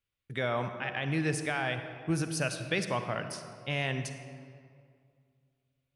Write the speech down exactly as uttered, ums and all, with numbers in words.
ago, I, I knew this guy who was obsessed with baseball cards. And